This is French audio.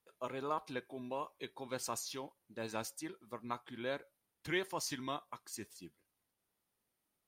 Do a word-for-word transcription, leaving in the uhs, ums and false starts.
relate les combats et conversations dans un style vernaculaire très facilement accessible.